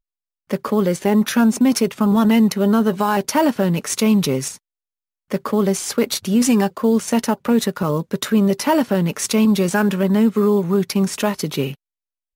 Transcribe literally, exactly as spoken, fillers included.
The call is then transmitted from one end to another via telephone exchanges. The call is switched using a call setup protocol between the telephone exchanges under an overall routing strategy.